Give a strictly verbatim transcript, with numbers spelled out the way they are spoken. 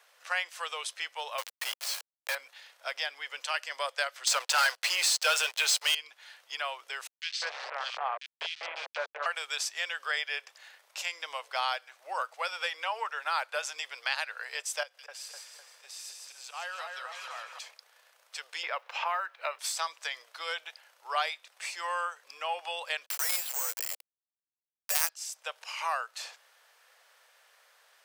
praying for those people of peace. And again, we've been talking about that for some time. Peace doesn't just mean, you know, they're part of this integrated kingdom of God work. Whether they know it or not doesn't even matter. It's that this, this desire of their heart to be a part of something good, right, pure, noble, and praiseworthy. That's the part